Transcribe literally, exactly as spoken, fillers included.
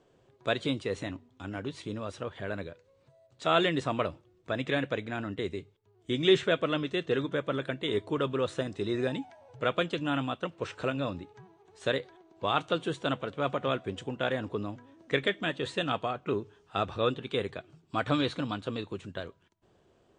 పరిచయం చేశాను అన్నాడు శ్రీనివాసరావు హేళనగా. చాలండి సంబడం, పనికిరాని పరిజ్ఞానం అంటే ఇదే. ఇంగ్లీష్ పేపర్లు అమ్మితే తెలుగు పేపర్ల కంటే ఎక్కువ డబ్బులు వస్తాయని తెలియదు గాని ప్రపంచ జ్ఞానం మాత్రం పుష్కలంగా ఉంది. సరే, వార్తలు చూసి తన ప్రతిభాపటవాలు పెంచుకుంటారే అనుకుందాం. క్రికెట్ మ్యాచ్ వస్తే నా పాటలు ఆ భగవంతుడికే ఎరిక. మఠం వేసుకుని మంచం మీద కూర్చుంటారు.